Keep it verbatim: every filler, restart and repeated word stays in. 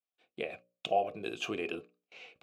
ja, dropper den ned i toilettet.